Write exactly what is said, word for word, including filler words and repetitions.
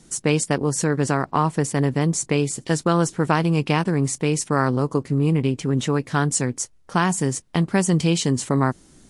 space that will serve as our office and event space, as well as providing a gathering space for our local community to enjoy concerts, classes, and presentations from our